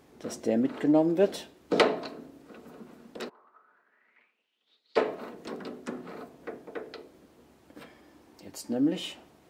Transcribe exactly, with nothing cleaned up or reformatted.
dass der mitgenommen wird. Jetzt nämlich